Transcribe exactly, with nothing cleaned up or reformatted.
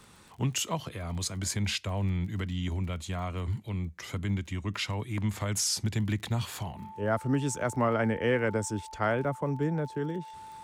Und auch er muss ein bisschen staunen über die hundert Jahre und verbindet die Rückschau ebenfalls mit dem Blick nach vorn. Ja, für mich ist erstmal eine Ehre, dass ich Teil davon bin, natürlich.